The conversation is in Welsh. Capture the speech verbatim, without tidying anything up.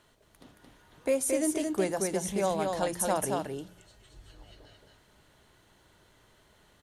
Beth sydd yn digwydd os bydd rheola'n cael ei torri?